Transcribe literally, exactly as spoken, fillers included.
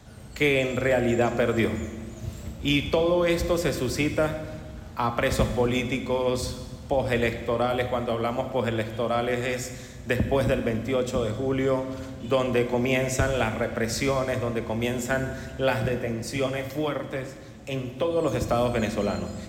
que en realidad perdió. Y todo esto se suscita a presos políticos postelectorales. Cuando hablamos postelectorales es después del veintiocho de julio, donde comienzan las represiones, donde comienzan las detenciones fuertes en todos los estados venezolanos.